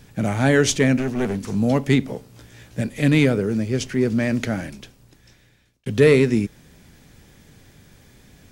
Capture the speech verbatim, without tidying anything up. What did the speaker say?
and a higher standard of living for more people than any other in the history of mankind. Today, the